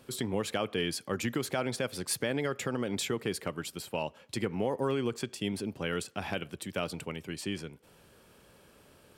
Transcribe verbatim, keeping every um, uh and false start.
Hosting more Scout Days, our JUCO scouting staff is expanding our tournament and showcase coverage this fall to get more early looks at teams and players ahead of the two thousand twenty-three season.